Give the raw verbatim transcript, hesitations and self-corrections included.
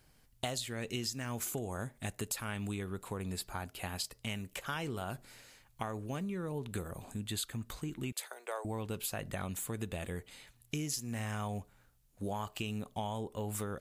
Ezra is now four at the time we are recording this podcast, and Kyla, our one-year-old girl who just completely turned our world upside down for the better, is now walking all over